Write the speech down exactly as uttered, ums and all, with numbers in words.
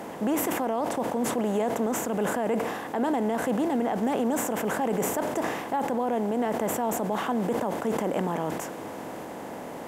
بسفارات وقنصليات مصر بالخارج أمام الناخبين من أبناء مصر في الخارج السبت اعتبارا من التاسعة صباحا بتوقيت الإمارات.